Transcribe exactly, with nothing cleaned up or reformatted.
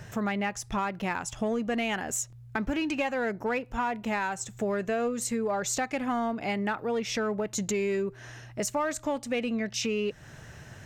for my next podcast, Holy Bananas. I'm putting together a great podcast for those who are stuck at home and not really sure what to do as far as cultivating your chi.